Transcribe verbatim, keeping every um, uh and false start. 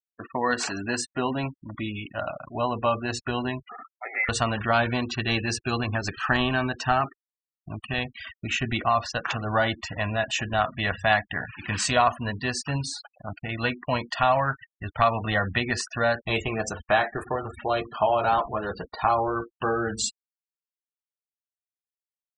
for us is this building will be uh, well above this building. Of course, on the drive-in today, this building has a crane on the top. Okay, we should be offset to the right, and that should not be a factor. You can see off in the distance, okay, Lake Point Tower is probably our biggest threat. Anything that's a factor for the flight, call it out, whether it's a tower, birds,